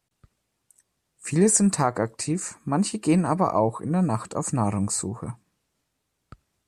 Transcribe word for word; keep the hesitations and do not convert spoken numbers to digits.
Viele sind tagaktiv, manche gehen aber auch in der Nacht auf Nahrungssuche.